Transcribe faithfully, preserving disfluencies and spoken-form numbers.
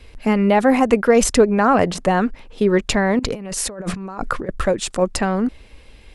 and never had the grace to acknowledge them," he returned in a sort of mock reproachful tone.